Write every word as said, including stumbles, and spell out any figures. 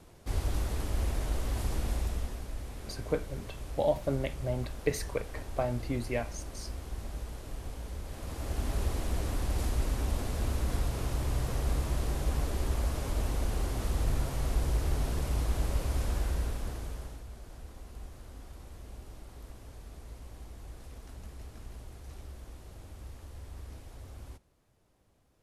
This equipment were often nicknamed Bisquick by enthusiasts.